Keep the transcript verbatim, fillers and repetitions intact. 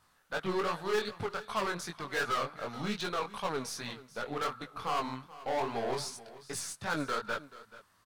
that we would have really put a currency together, a regional currency that would have become almost a standard that